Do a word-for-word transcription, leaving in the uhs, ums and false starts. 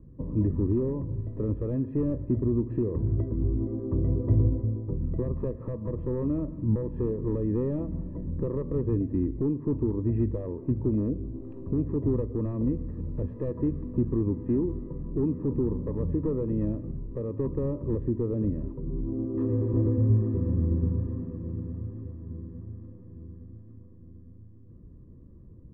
Difusió, transferència i producció. L'Artec Hub Barcelona vol ser la idea que representi un futur digital i comú, un futur econòmic, estètic i productiu, un futur per la ciutadania, per a tota la ciutadania.